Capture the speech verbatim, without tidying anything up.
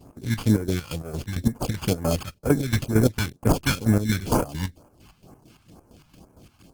udtrykker af vores mobiltelefoner. Alt det, vi knytter på, der sker noget med det samme.